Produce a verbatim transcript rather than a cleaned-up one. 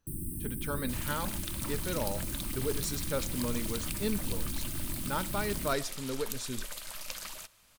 to determine how, if at all, the witness's testimony was influenced, not by advice from the witness's